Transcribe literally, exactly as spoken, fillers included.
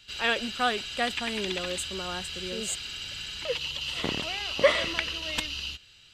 I don't. You probably guys probably didn't even notice from my last videos. Where, where am I?